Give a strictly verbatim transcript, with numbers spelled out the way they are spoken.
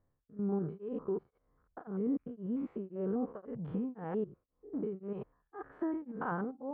مجھے کچھ Tamil T V سیریلوں پر گھن آئی جن میں اکثر عمران کو